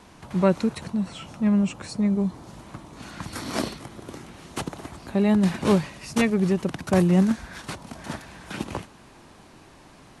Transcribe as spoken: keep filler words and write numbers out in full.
Батутик наш, немножко снегу. Колено. Ой, снега где-то по колено.